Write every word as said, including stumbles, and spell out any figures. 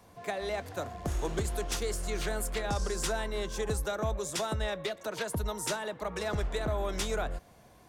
Коллектор. Убийство чести и женское обрезание. Через дорогу званый обед в торжественном зале. Проблемы первого мира.